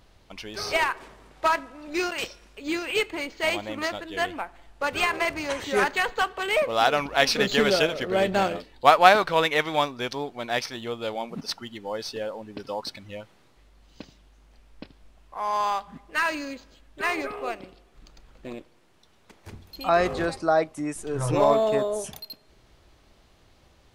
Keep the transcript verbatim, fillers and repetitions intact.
On trees. Yeah, but you you E P say well, you live in Denmark. But yeah, maybe you should. I just don't believe. Well, I don't actually give a shit if you believe right now. Why, why are you calling everyone little when actually you're the one with the squeaky voice here? Only the dogs can hear. Oh, now you, now you're funny. Mm. I just like these uh, small no. kids.